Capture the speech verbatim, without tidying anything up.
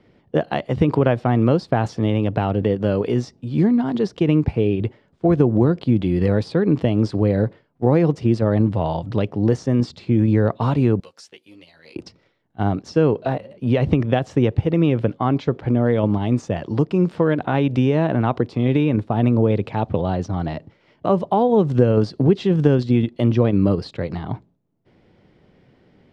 I, I think what I find most fascinating about it, though, is you're not just getting paid for the work you do. There are certain things where royalties are involved, like listens to your audiobooks that you narrate. Um, so uh, yeah, I think that's the epitome of an entrepreneurial mindset, looking for an idea and an opportunity and finding a way to capitalize on it. Of all of those, which of those do you enjoy most right now?